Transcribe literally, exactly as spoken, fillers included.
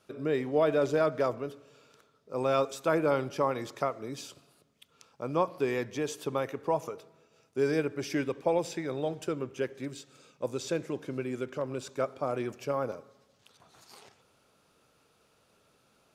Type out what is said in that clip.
Me, why does our government allow state-owned Chinese companies are not there just to make a profit? They're there to pursue the policy and long-term objectives of the Central Committee of the Communist Party of China.